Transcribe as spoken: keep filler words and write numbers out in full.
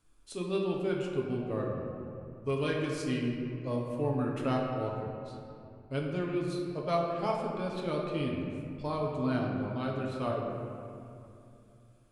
It's a little vegetable garden, the legacy of former track walkers. And there was about half a desyatin of plowed land on either side of it.